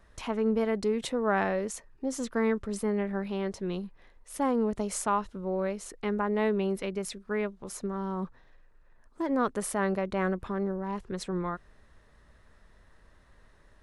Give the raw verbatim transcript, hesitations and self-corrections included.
Having bid adieu to Rose, Missus Graham presented her hand to me, saying with a soft voice, and by no means a disagreeable smile, "Let not the sun go down upon your wrath, Miss Remark."